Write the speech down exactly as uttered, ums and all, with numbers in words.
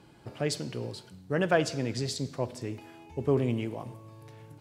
replacement doors, renovating an existing property or building a new one.